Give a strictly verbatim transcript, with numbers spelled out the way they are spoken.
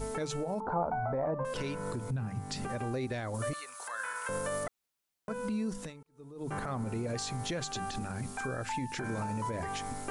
As Walcott bade Kate good night at a late hour, he inquired, "What do you think of the little comedy I suggested tonight for our future line of action?"